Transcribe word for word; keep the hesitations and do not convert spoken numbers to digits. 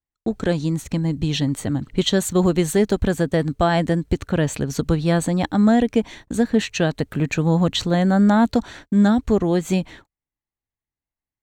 українськими біженцями. Під час свого візиту президент Байден підкреслив зобов'язання Америки захищати ключового члена НАТО на порозі